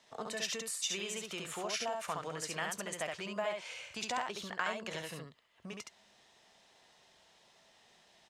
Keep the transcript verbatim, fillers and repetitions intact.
unterstützt Schwesig den Vorschlag von Bundesfinanzminister Klingbeil, die staatlichen Eingriffen mit